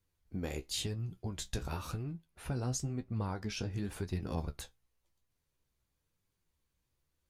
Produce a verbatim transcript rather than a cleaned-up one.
Mädchen und Drachen verlassen mit magischer Hilfe den Ort.